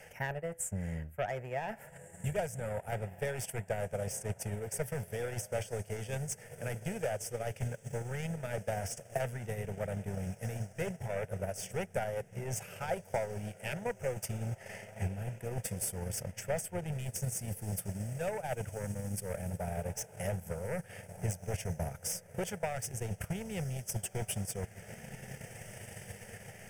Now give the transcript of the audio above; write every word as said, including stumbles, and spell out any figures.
candidates mm. for I V F. You guys know I have a very strict diet that I stick to, except for very special occasions, and I do that so that I can bring my best every day to what I'm doing. And a big part of that strict diet is high-quality animal protein and my go-to source of trustworthy meats and seafoods with no added hormones or antibiotics ever is ButcherBox. ButcherBox is a premium meat subscription service.